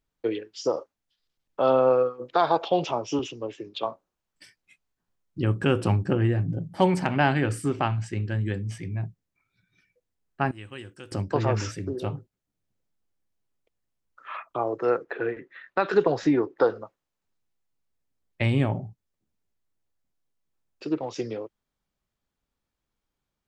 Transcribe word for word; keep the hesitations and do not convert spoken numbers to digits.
有颜色。呃，那它通常是什么形状？有各种各样的，通常呢会有四方形跟圆形啊，但也会有各种各样的形状。好的，可以。那这个东西有灯吗？没有。这个东西没有。